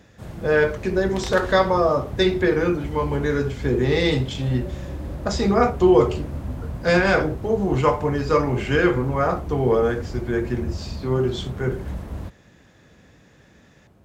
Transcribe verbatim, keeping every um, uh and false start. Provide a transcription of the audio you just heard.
É, porque daí você acaba temperando de uma maneira diferente. Assim, não é à toa que... É, o povo japonês é longevo, não é à toa, né? Que você vê aqueles senhores super...